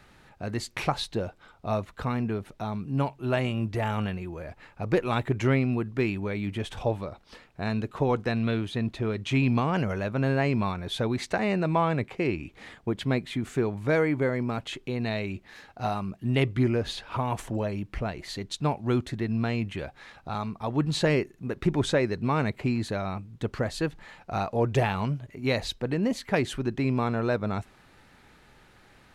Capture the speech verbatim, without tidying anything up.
Uh, this cluster of kind of um, not laying down anywhere, a bit like a dream would be, where you just hover, and the chord then moves into a G minor eleven and an A minor. So we stay in the minor key, which makes you feel very, very much in a um, nebulous halfway place. It's not rooted in major. Um, I wouldn't say it, but people say that minor keys are depressive uh, or down, yes, but in this case with the D minor eleven, I